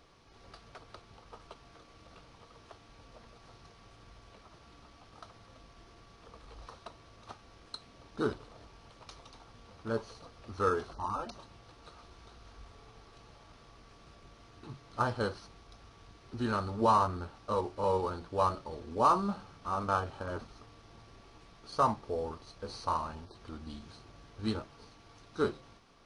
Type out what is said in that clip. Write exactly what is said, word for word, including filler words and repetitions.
Good. Let's verify. I have V LAN one oh oh and one oh one, and I have some ports assigned to these V LANs. Good.